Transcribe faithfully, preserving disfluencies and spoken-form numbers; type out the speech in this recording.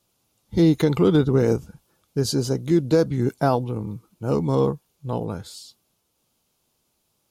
He concluded with, "This is a good debut album, no more, no less".